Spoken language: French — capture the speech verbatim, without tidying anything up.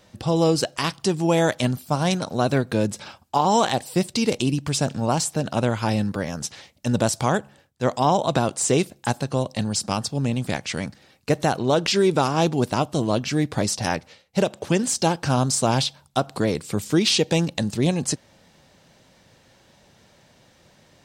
Polos, activewear, and fine leather goods, all at fifty to eighty percent less than other high-end brands. And the best part? They're all about safe, ethical, and responsible manufacturing. Get that luxury vibe without the luxury price tag. Hit up quince.com slash upgrade for free shipping and three hundred sixty